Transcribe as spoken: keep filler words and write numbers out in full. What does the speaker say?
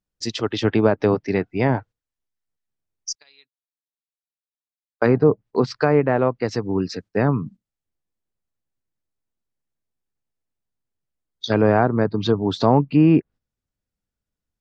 ऐसी छोटी छोटी बातें होती रहती हैं। उसका ये भाई तो उसका ये डायलॉग कैसे भूल सकते हैं हम। चलो यार मैं तुमसे पूछता हूँ कि